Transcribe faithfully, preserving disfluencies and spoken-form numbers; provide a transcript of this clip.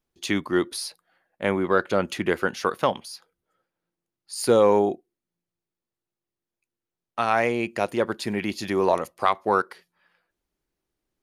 two groups, and we worked on two different short films. So I got the opportunity to do a lot of prop work,